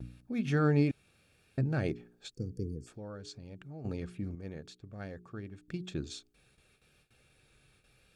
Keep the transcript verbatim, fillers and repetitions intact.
We journeyed at night, stopping at Florissant only a few minutes to buy a crate of peaches.